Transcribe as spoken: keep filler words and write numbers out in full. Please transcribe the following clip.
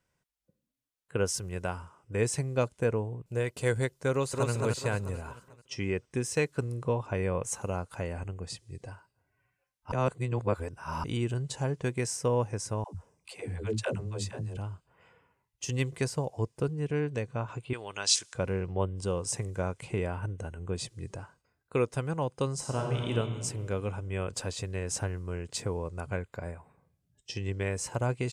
그렇습니다. 내 생각대로, 내 계획대로 사는 것이 아니라 주의 뜻에 근거하여 살아가야 하는 것입니다. 야, 아, 이 일은 잘 되겠어 해서 계획을 짜는 것이 아니라 주님께서 어떤 일을 내가 하기 원하실까를 먼저 생각해야 한다는 것입니다. 그렇다면 어떤 사람이 이런 생각을 하며 자신의 삶을 채워 나갈까요? 주님의 살아계신